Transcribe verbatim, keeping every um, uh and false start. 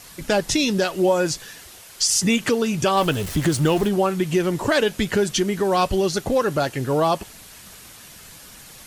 that team that was sneakily dominant because nobody wanted to give him credit because Jimmy Garoppolo is the quarterback, and Garoppolo